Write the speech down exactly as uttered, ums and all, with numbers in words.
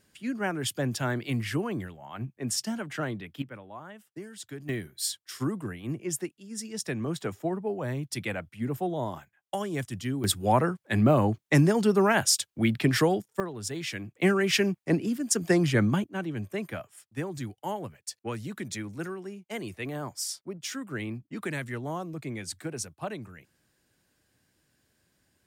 If you'd rather spend time enjoying your lawn instead of trying to keep it alive, there's good news. TruGreen is the easiest and most affordable way to get a beautiful lawn. All you have to do is water and mow, and they'll do the rest. Weed control, fertilization, aeration, and even some things you might not even think of. They'll do all of it, while you can do literally anything else. With TruGreen, you can have your lawn looking as good as a putting green.